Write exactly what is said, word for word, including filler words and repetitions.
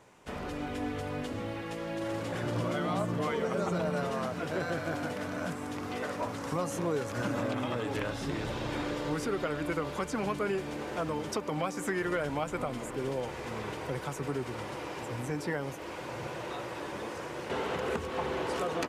れはすごいよ。これはすごいですね。後ろから見ててもこっちも本当にあのちょっと回しすぎるぐらい回せたんですけど、やっぱり加速力が全然違います。